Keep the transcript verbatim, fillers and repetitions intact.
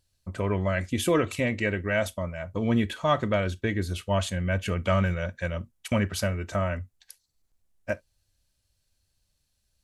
total length. You sort of can't get a grasp on that. But when you talk about as big as this Washington Metro done in a, in a twenty percent of the time,